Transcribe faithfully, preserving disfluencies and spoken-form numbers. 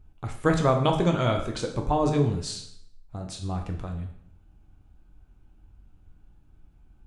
"I fret about nothing on earth except Papa's illness," answered my companion.